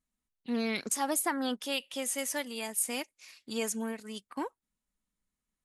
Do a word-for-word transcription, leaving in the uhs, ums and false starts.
Mm, ¿sabes también qué, qué se solía hacer? Y es muy rico.